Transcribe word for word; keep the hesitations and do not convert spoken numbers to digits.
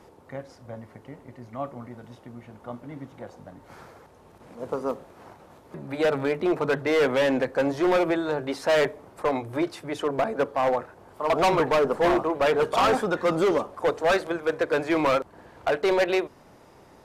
gets benefited. It is not only the distribution company which gets benefited. That was a we are waiting for the day when the consumer will decide from which we should buy the power. From whom to buy the power. To buy the, the choice with the consumer. Choice will with the consumer. Ultimately,